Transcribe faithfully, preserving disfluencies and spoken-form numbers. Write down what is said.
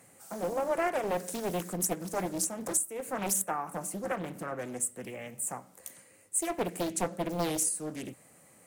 Allora, lavorare agli archivi del Conservatorio di Santo Stefano è stata sicuramente una bella esperienza, sia perché ci ha permesso di